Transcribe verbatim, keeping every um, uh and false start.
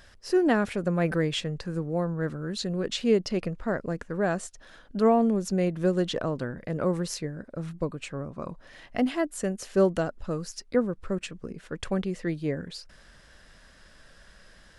Soon after the migration to the warm rivers, in which he had taken part like the rest, Dron was made village elder and overseer of Bogucharovo, and had since filled that post irreproachably for twenty-three years.